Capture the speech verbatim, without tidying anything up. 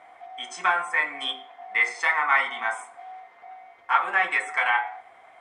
いちばん線に列車が参ります。危ないですから